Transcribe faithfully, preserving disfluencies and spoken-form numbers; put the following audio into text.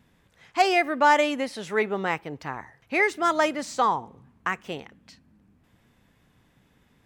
Hey everybody, this is Reba McEntire. Here's my latest song, I Can't.